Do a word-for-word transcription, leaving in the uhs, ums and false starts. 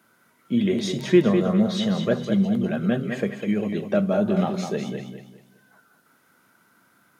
Il est situé dans un ancien bâtiment de la Manufacture des tabacs de Marseille.